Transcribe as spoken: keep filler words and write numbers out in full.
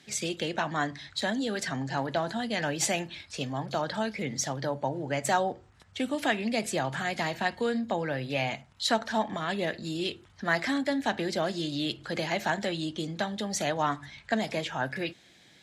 即使幾百萬想要尋求墮胎嘅女性前往墮胎權受到保護嘅州。最高法院嘅自由派大法官布雷耶、索托馬約爾同埋卡根發表咗異議，佢哋喺反對意見當中寫話：今日嘅裁決